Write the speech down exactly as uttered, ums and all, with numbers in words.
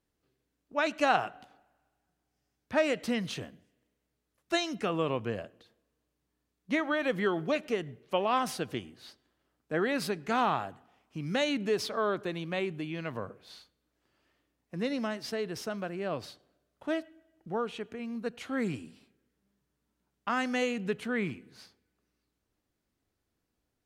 Wake up. Pay attention. Think a little bit. Get rid of your wicked philosophies. There is a God. He made this earth and He made the universe. And then He might say to somebody else, quit worshiping the tree. I made the trees.